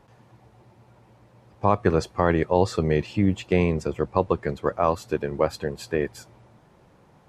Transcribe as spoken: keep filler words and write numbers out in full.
The Populist Party also made huge gains as Republicans were ousted in western states.